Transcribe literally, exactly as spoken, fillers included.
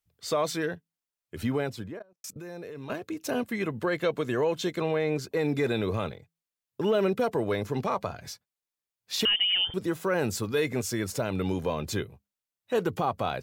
Saucier? If you answered yes, then it might be time for you to break up with your old chicken wings and get a new honey. Lemon pepper wing from Popeyes. Share it with your friends so they can see it's time to move on too. Head to Popeyes